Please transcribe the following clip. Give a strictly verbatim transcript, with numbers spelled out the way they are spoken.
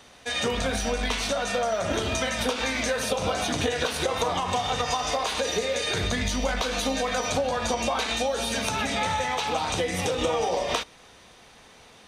Do this with each other. Mentally, there's so much you can't discover. I'm under my thoughts to hit. Beat you at the two and the four. Combined forces, keep it down, blockades galore.